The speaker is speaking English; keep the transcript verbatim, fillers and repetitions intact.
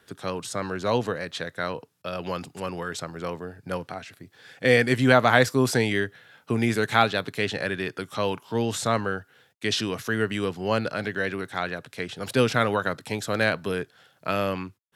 the code Summer's Over at checkout. Uh, one one word, Summer's Over, no apostrophe. And if you have a high school senior who needs their college application edited, the code Cruel Summer gets you a free review of one undergraduate college application. I'm still trying to work out the kinks on that, but um,